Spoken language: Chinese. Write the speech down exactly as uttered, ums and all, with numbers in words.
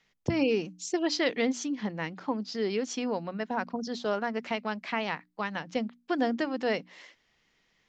对，是不是人心很难控制？尤其我们没办法控制说那个开关开呀、关了，这样不能，对不对？